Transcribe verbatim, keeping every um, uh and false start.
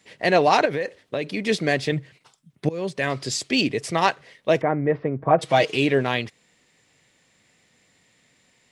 And a lot of it, like you just mentioned, boils down to speed. It's not like I'm missing putts by eight or nine.